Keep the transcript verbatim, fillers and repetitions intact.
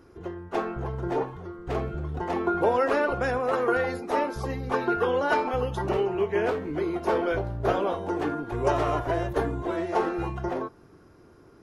Born in Alabama, raised in Tennessee. You don't like my looks, don't look at me. Tell me, how long do I have to